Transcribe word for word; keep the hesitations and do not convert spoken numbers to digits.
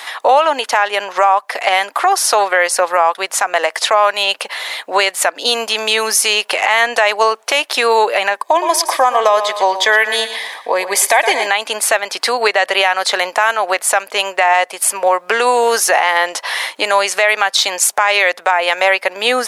all on Italian rock and crossovers of rock with some electronic, with some indie music, and I will take you in an almost chronological journey. We started in nineteen seventy-two with Adriano Celentano with something that it's more blues and, you know, is very much inspired by American music.